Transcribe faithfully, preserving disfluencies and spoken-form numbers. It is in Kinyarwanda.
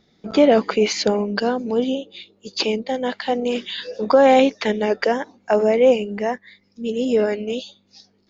agera ku isonga muri icyenda na kane ubwo yahitanaga abarenga miliyoni